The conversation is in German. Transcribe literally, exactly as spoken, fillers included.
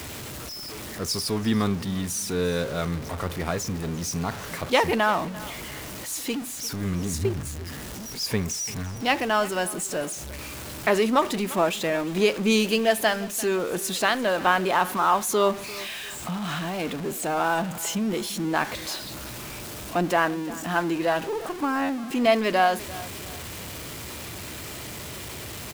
Also so wie man diese, ähm, oh Gott, wie heißen die denn, diese Nacktkapseln? Ja, genau. Sphinx. So wie man die Sphinx. Sphinx, ja. Ja, genau, sowas ist das. Also ich mochte die Vorstellung. Wie, wie ging das dann zu, zustande? Waren die Affen auch so, oh hi, du bist aber ziemlich nackt. Und dann haben die gedacht, oh guck mal, wie nennen wir das?